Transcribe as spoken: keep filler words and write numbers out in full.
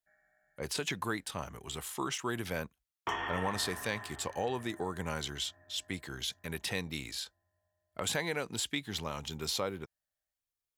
I had such a great time. It was a first-rate event, and I want to say thank you to all of the organizers, speakers, and attendees. I was hanging out in the speakers lounge and decided to